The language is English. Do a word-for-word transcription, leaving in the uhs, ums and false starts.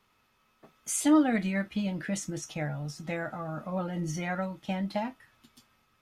Similar to European Christmas carols, there are Olentzero Cantac.